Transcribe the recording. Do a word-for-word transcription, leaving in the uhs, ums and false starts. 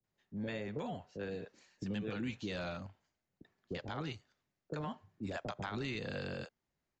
Mais bon, c'est, c'est même pas lui qui a, qui a parlé. Comment? Il a pas parlé. Euh...